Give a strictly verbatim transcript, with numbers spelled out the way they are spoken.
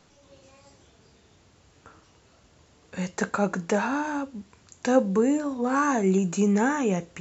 это когда то была ледяная песня